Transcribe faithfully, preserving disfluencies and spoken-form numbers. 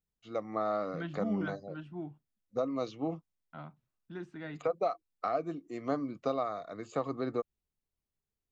مش لما كان مشبوه، مشبوه. ده المشبوه. اه، لسه جاي. تصدق عادل امام اللي طلع، انا لسه واخد بالي دلوقتي.